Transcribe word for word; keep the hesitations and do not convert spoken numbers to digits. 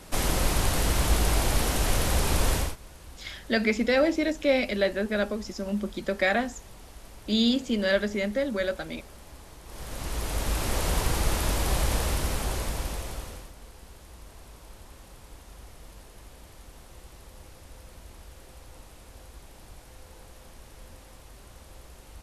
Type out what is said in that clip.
Lo que sí te debo decir es que las Islas Galápagos sí son un poquito caras y si no eres residente, el vuelo también.